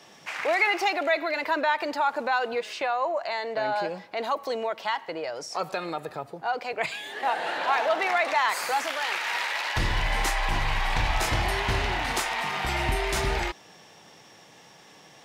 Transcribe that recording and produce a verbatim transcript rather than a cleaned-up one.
We're going to take a break. We're going to come back and talk about your show and uh, and hopefully more cat videos. I've done another couple. Okay, great. All right, we'll be right back. Russell Brand.